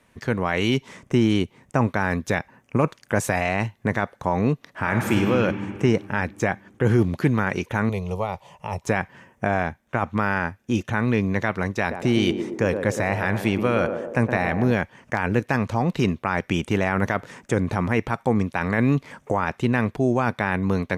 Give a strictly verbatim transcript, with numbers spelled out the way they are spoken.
เคลื่อนไหวที่ต้องการจะลดกระแสนะครับของหานฟีเวอร์ที่อาจจะกระหึ่มขึ้นมาอีกครั้งหนึ่งหรือว่าอาจจะเอ่อกลับมาอีกครั้งหนึ่งนะครับหลังจากที่เกิดกระแสหานฟีเวอร์ตั้งแต่เมื่อการเลือกตั้งท้องถิ่นปลายปีที่แล้วนะครับจนทำให้พรรคก๊กมินตั๋งนั้นกวาดที่นั่งผู้ว่าการเมืองต่